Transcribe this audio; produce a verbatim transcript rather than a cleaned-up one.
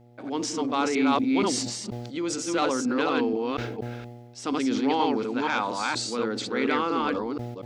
Once somebody you as a seller know something is wrong with the house, whether it's radon or